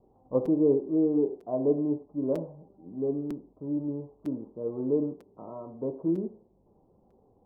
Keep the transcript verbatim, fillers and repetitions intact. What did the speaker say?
Okay, guys, wait, wait, I learn new skill, eh? Learn three new skills. I will learn uh, bakery,